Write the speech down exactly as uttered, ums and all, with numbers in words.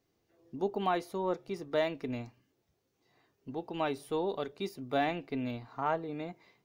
book माई show और किस bank ने बुक माई शो और किस बैंक ने हाल ही में